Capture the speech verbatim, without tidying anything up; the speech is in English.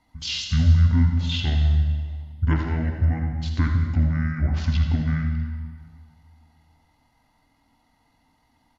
it still needed some development technically or physically.